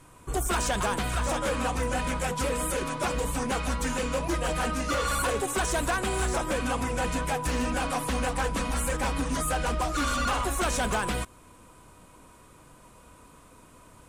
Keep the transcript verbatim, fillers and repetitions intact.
Kuflasha ndani kapena mwina dikajese kakufuna kutiyelo mwina kandi yese kuflasha ndani kapena mwina dikatina kafuna kandi museka kuyisa namba ina kuflasha ndani